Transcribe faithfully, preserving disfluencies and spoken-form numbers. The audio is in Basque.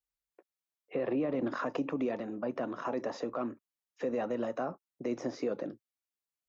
Herriaren jakituriaren baitan jarrita zeukan, fedea dela eta, deitzen zioten.